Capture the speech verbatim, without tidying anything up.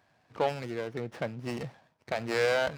公里的这个成绩，感觉